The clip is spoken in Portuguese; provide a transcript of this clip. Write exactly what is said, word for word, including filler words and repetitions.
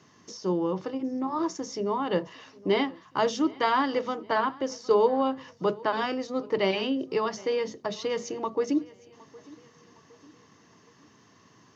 pessoa. Eu falei, nossa senhora, né? Ajudar, levantar a pessoa, botar eles no trem. Eu achei, achei assim uma coisa incrível.